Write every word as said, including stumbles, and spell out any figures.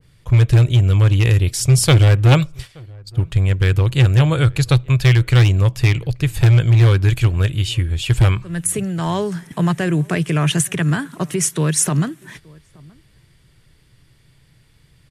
Komiteen Ine Marie Eriksen Søreide. Stortinget ble I dag enige om å øke støtten til Ukraina til åttifem milliarder kroner I tjue tjuefem. Som et signal om at Europa ikke lar seg skremme, at vi står sammen.